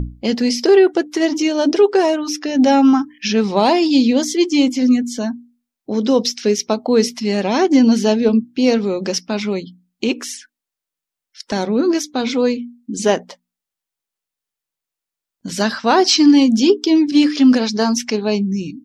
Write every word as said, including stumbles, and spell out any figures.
Эту историю подтвердила другая русская дама, живая ее свидетельница. Удобства и спокойствия ради назовем первую госпожой X, вторую госпожой Z. Захваченные диким вихрем гражданской войны,